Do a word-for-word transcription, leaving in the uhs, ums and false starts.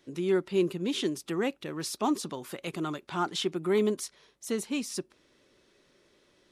The European Commission's director responsible for economic partnership agreements says he's